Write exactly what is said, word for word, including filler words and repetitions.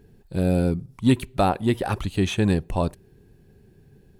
یک با... یک اپلیکیشن پاد